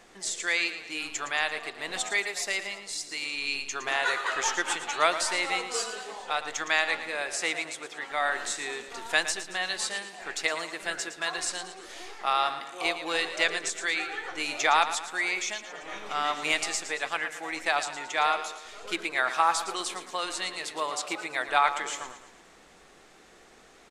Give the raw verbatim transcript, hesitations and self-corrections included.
Demonstrate the dramatic administrative savings, the dramatic prescription drug savings, uh, the dramatic uh, savings with regard to defensive medicine, curtailing defensive medicine. Um, it would demonstrate the jobs creation. Um, we anticipate one hundred forty thousand new jobs, keeping our hospitals from closing, as well as keeping our doctors from